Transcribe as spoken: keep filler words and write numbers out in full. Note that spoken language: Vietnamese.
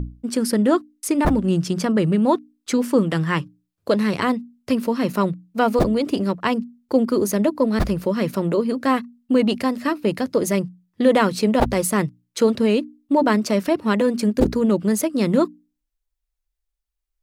Trương Xuân Đức, sinh năm một nghìn chín trăm bảy mươi mốt, trú phường Đằng Hải, quận Hải An, thành phố Hải Phòng và vợ Nguyễn Thị Ngọc Anh, cùng cựu giám đốc công an thành phố Hải Phòng Đỗ Hữu Ca, mười bị can khác về các tội danh lừa đảo chiếm đoạt tài sản, trốn thuế, mua bán trái phép hóa đơn chứng từ thu nộp ngân sách nhà nước,